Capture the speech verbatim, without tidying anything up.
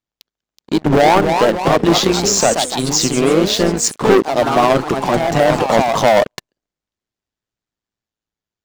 It warned that publishing such insinuations could amount to contempt of court.